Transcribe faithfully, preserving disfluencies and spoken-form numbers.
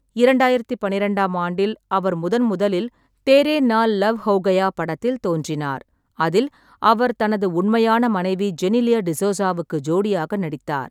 இரண்டாயிரத்து பன்னிரண்டாம் ஆண்டில், அவர் முதன்முதலில் தேரே நால் லவ் ஹோ கயா படத்தில் தோன்றினார், அதில் அவர் தனது உண்மையான மனைவி ஜெனிலியா டிசோசாவுக்கு ஜோடியாக நடித்தார்.